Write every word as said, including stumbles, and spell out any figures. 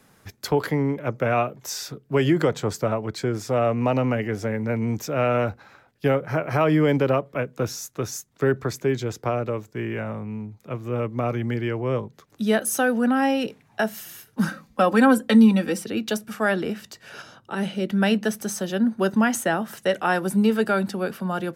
talking about where you got your start, which is uh, Mana magazine, and uh, you know how, how you ended up at this this very prestigious part of the um, of the Māori media world. Yeah. So when I if, well when I was in university, just before I left, I had made this decision with myself that I was never going to work for Māori